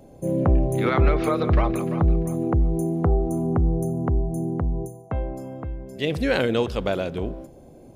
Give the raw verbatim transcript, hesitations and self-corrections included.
You have no further problem. Bienvenue à un autre balado.